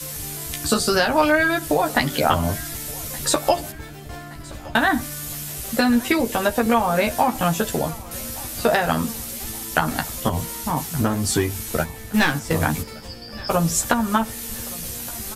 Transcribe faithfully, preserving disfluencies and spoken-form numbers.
Så, så där håller det väl på, tänker jag. Ja. Så åtta, den fjortonde februari arton tjugotvå så är de framme. Ja. Ja. Nancy Frank. Nancy Frank. Och de stannar